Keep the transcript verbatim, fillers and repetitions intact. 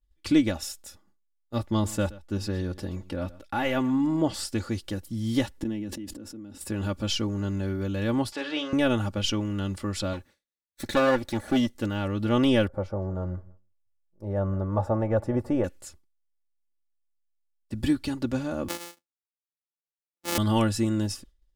lyckligast att man sätter sig och tänker att jag måste skicka ett jättenegativt sms till den här personen nu, eller jag måste ringa den här personen för att så här förklara vilken skit den är och dra ner personen i en massa negativitet. Det brukar inte behöva. Man har sin